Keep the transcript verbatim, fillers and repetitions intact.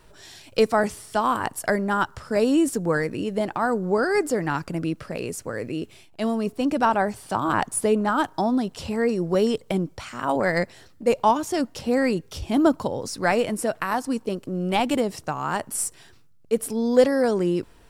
If our thoughts are not praiseworthy, then our words are not going to be praiseworthy. And when we think about our thoughts, they not only carry weight and power, they also carry chemicals, right? And so as we think negative thoughts, it's literally